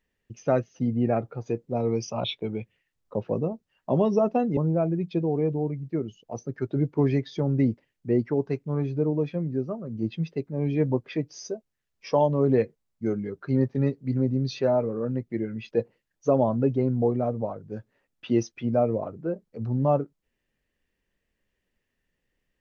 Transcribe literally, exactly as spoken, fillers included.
Piksel C D'ler, kasetler vesaire başka bir kafada. Ama zaten zaman ilerledikçe de oraya doğru gidiyoruz. Aslında kötü bir projeksiyon değil. Belki o teknolojilere ulaşamayacağız ama geçmiş teknolojiye bakış açısı şu an öyle görülüyor. Kıymetini bilmediğimiz şeyler var. Örnek veriyorum işte zamanında Game Boy'lar vardı. P S P'ler vardı. E bunlar